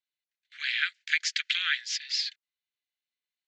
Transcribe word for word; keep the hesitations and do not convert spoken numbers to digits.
We have fixed appliances.